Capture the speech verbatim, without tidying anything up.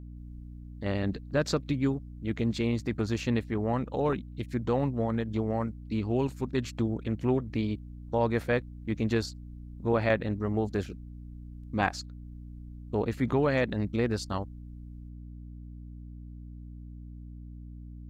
And that's up to you. You can change the position if you want, or if you don't want it, you want the whole footage to include the fog effect, you can just go ahead and remove this mask. So if we go ahead and play this now,